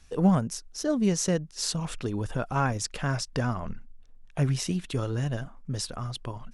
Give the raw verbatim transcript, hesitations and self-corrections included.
Once, Sylvia said softly with her eyes cast down, "I received your letter, Mister Osborne."